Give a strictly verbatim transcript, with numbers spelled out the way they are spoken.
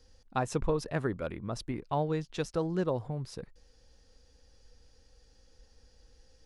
I suppose everybody must be always just a little homesick.